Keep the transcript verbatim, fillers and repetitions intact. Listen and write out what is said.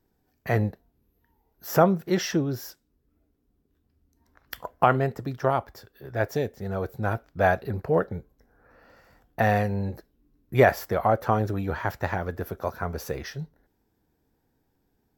And some issues are meant to be dropped. That's it. You know, it's not that important. And yes, there are times where you have to have a difficult conversation.